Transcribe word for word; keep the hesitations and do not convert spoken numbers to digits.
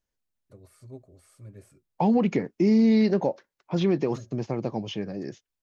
だからすごくおすすめです。青森県。ええー、なんか、初めておはい。勧めされたかもしれないです。